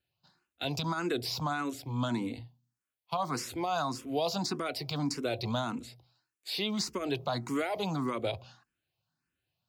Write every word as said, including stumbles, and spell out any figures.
and demanded Smiles' money. However, Smiles wasn't about to give in to their demands. She responded by grabbing the robber